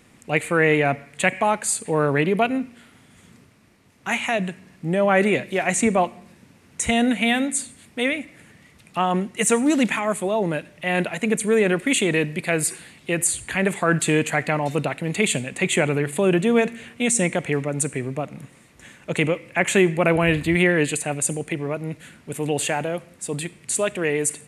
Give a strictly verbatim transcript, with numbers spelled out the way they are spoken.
like for a uh, checkbox or a radio button? I had no idea. Yeah, I see about ten hands, maybe. Um, it's a really powerful element, and I think it's really underappreciated because it's kind of hard to track down all the documentation. It takes you out of their flow to do it, and you sync a paper button's a paper button. OK, but actually what I wanted to do here is just have a simple paper button with a little shadow. So select erased,